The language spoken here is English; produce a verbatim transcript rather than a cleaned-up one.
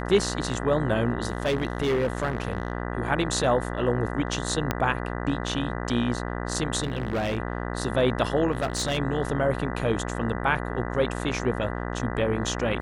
This is well known as the favourite theory of Franklin, who had himself, along with Richardson, Back, Beechey, Dease, Simpson and Ray, surveyed the whole of that same North American coast from the back of Great Fish River to Bering Strait.